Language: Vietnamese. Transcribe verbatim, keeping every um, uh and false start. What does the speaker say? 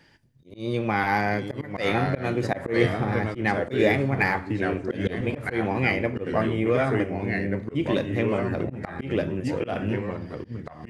Nhưng mà cho mắc tiền lắm, cho nên tôi xài free. Khi nào một cái dự án nó nạp thì miếng free mỗi ngày nó được bao nhiêu á, mình viết lệnh theo mình thử, mình tập viết lệnh, mình sửa lệnh.